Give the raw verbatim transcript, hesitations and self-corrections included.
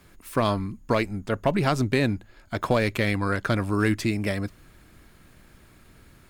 from Brighton. There probably hasn't been a quiet game or a kind of a routine game.